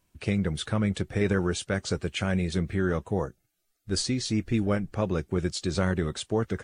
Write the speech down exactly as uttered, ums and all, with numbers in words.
kingdoms coming to pay their respects at the Chinese imperial court. The C C P went public with its desire to export the